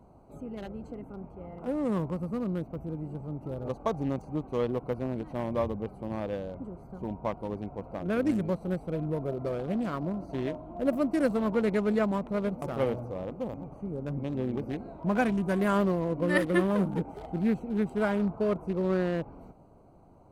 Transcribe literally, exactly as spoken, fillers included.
Sì, le radici e le frontiere. Eh no, cosa sono a me spazi, radici e frontiere? Lo spazio innanzitutto è l'occasione che ci hanno dato per suonare Giusto. Su un palco così importante. Le radici quindi possono essere il luogo da dove veniamo? Sì. E le frontiere sono quelle che vogliamo attraversare. Attraversare, bene. Sì, meglio di così. Magari l'italiano con, con riuscirà a imporsi come